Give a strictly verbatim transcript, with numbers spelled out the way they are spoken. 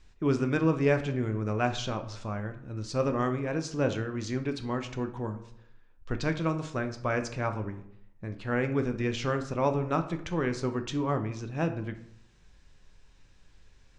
It was the middle of the afternoon when the last shot was fired, and the Southern army at its leisure resumed its march toward Corinth, protected on the flanks by its cavalry, and carrying with it the assurance that although not victorious over two armies, it had been victorious.